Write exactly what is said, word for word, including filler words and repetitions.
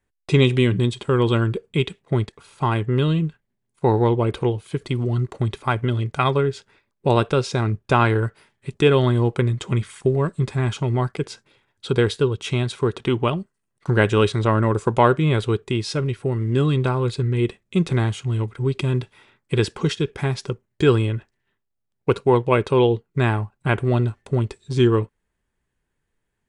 Teenage Mutant Ninja Turtles earned eight point five million dollars for a worldwide total of fifty-one point five million dollars. While that does sound dire, it did only open in twenty-four international markets, so there's still a chance for it to do well. Congratulations are in order for Barbie, as with the seventy-four million dollars it made internationally over the weekend, it has pushed it past a billion, with worldwide total now at one point zero